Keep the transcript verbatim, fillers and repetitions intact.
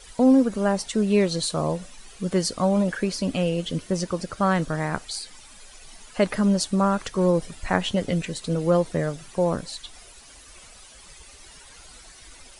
Only with the last two years or so, with his own increasing age and physical decline perhaps, had come this marked growth of passionate interest in the welfare of the forest.